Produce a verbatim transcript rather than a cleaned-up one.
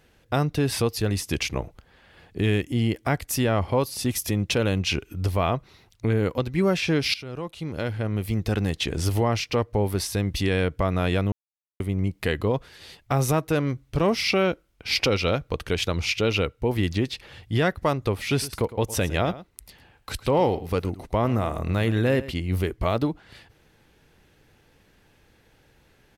antysocjalistyczną. I akcja Hot szesnaście Challenge dwa odbiła się szerokim echem w internecie, zwłaszcza po występie pana Janusza Korwin-Mikkego, a zatem proszę szczerze, podkreślam szczerze, powiedzieć, jak pan to wszystko ocenia, kto według pana najlepiej wypadł,